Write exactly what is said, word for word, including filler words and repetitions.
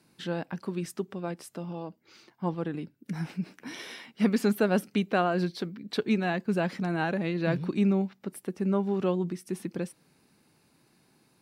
že ako vystupovať z toho hovorili. Ja by som sa vás pýtala, že čo, čo iné ako záchranár, hej, že mm-hmm. akú inú v podstate novú rolu by ste si predstavili.